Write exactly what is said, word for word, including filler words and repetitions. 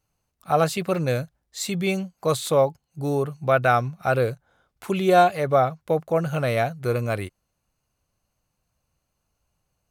आलासिफोरनो सिबिं, गच्छक, गुर, बादाम आरो फुलिया एबा पपकर्न होनाया दोरोङारि।